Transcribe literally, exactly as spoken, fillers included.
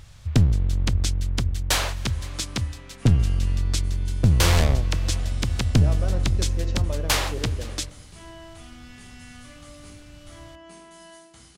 Ya ben açıkçası geçen bayram hiç yere gidemedim.